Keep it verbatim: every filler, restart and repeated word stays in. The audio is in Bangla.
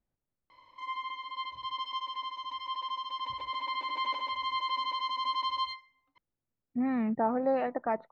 হুম, তাহলে একটা কাজ